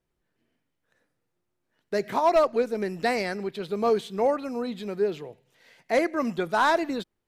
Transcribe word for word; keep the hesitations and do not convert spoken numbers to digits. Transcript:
They caught up with him in Dan, which is the most northern region of Israel. Abram divided his